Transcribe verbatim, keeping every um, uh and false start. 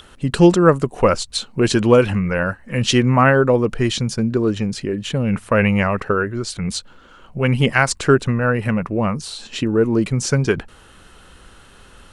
He told her of the quest which had led him there, and she admired all the patience and diligence he had shown in finding out her existence. When he asked her to marry him at once, she readily consented.